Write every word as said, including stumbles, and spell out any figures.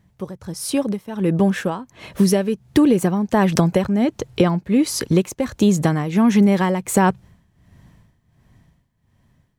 Pour être sûr de faire le bon choix, vous avez tous les avantages d'Internet et en plus l'expertise d'un agent général A X A P.